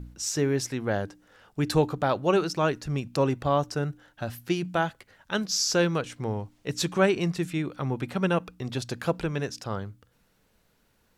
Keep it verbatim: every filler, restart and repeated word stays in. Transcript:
Seriously Red. We talk about what it was like to meet Dolly Parton, her feedback, and so much more. It's a great interview and will be coming up in just a couple of minutes' time.